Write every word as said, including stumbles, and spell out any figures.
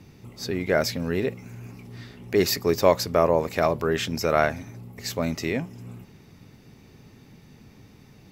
so you guys can read it. Basically talks about all the calibrations that I explained to you.